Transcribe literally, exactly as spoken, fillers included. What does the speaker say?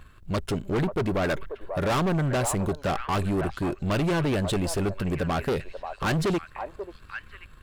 மற்றும் ஒளிப்பதிவாளர் ராமநந்தா செங்குத்தா ஆகியோருக்கு மரியாதை அஞ்சலி செலுத்தும் விதமாக அஞ்சலி